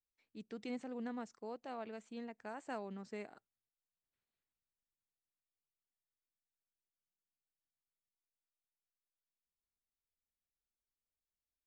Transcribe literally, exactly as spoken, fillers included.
¿Y tú tienes alguna mascota o algo así en la casa o no sé? ah,